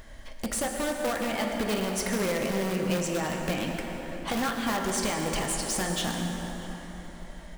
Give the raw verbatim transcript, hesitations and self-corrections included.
Except for a fortnight at the beginning of his career in the New Asiatic Bank, had not had to stand the test of sunshine.